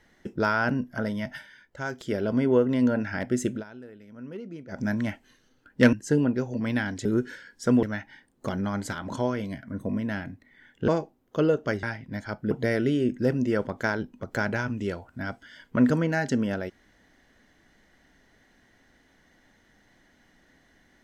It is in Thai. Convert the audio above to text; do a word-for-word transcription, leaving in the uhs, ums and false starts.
สิบล้านอะไรเงี้ยถ้าเขียนแล้วไม่เวิร์กเนี่ยเงินหายไปสิบล้านเลยเลยมันไม่ได้มีแบบนั้นไงอย่างซึ่งมันก็คงไม่นานซื้อสมุดไหมก่อนนอนสามข้อเองอ่ะมันคงไม่นานแล้วก็เลิกไปได้นะครับหรือไดอารี่เล่มเดียวปากกาปากกาด้ามเดียวนะครับมันก็ไม่น่าจะมีอะไร